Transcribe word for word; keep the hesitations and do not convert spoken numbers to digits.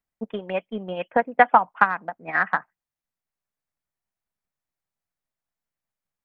กี่เมตร กี่เมตร เพื่อที่จะสอบผ่านแบบเนี้ยค่ะ